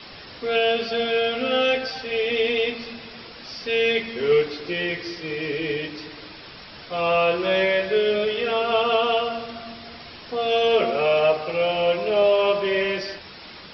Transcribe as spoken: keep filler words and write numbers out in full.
Resurrexit, sicut dixit, Alleluia, ora pro nobis